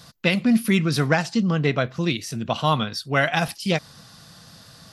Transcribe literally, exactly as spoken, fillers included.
Bankman-Fried was arrested Monday by police in the Bahamas, where F T X